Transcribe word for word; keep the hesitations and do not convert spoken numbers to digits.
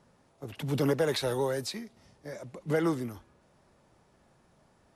που τον επέλεξα εγώ έτσι, βελούδινο.